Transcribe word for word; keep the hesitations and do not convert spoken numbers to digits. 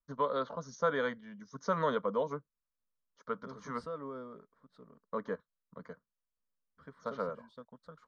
C'est pas- euh, je crois que c'est ça les règles du, du futsal, non, il n'y a pas d'enjeu. Tu peux te Euh, mettre où tu veux. futsal, ouais, ouais, futsal, ouais. Ok, ok. Après, Ça, je futsal, savais c'est du alors. cinq contre cinq,